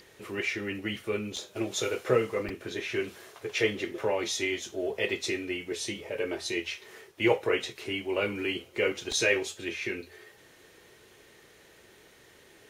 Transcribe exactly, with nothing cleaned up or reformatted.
for issuing refunds, and also the programming position for changing prices or editing the receipt header message. The operator key will only go to the sales position